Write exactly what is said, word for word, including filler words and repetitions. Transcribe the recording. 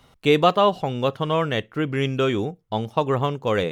কেইবাটাও সংগঠনৰ নেতৃবৃন্দইও অংশগ্ৰহণ কৰে